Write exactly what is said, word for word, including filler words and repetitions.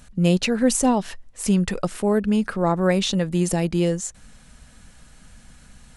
Nature herself seemed to afford me corroboration of these ideas.